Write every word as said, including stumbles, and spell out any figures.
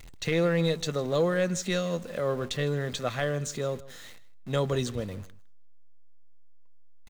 tailoring it to the lower end skilled or we're tailoring it to the higher end skilled, nobody's winning.